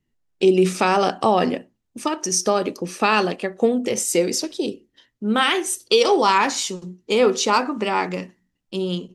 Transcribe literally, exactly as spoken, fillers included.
Ele fala, olha, o fato histórico fala que aconteceu isso aqui. Mas eu acho, eu, Thiago Braga, em